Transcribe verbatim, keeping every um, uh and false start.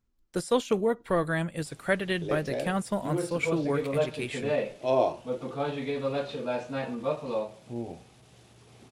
The social work program is accredited by the Council on Social Work Education. Today, oh. But because you gave a lecture last night in Buffalo, Ooh.